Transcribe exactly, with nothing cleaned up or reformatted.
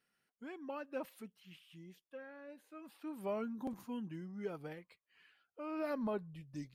Les modes fétichistes sont souvent confondus avec la mode du déguisement.